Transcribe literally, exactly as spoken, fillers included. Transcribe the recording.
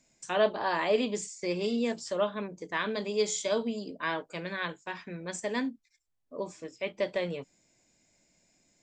على بقى عالي، بس هي بصراحة بتتعمل هي الشوي، ع- وكمان على الفحم مثلا، اوف في حتة تانية.